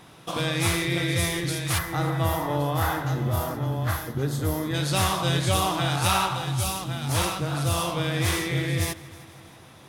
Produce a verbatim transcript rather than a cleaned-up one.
الله اکبر به سوی زادگاه حق مرتضی